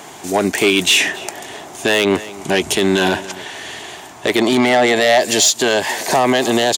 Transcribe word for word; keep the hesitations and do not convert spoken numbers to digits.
one-page thing. I can uh, I can email you that. Just uh, comment and ask